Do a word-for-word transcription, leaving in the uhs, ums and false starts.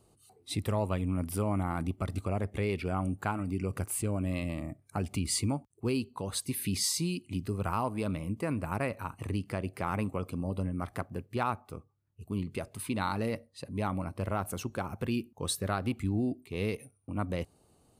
si trova in una zona di particolare pregio e ha un canone di locazione altissimo, quei costi fissi li dovrà ovviamente andare a ricaricare in qualche modo nel markup del piatto. E quindi il piatto finale, se abbiamo una terrazza su Capri, costerà di più che una betta